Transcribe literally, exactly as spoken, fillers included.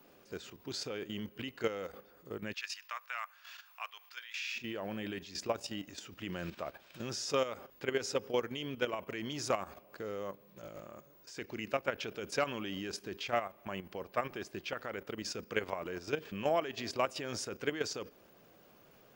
supusă implică necesitatea adoptării și a unei legislații suplimentare. Însă trebuie să pornim de la premiza că uh, securitatea cetățeanului este cea mai importantă, este cea care trebuie să prevaleze. Noua legislație însă trebuie să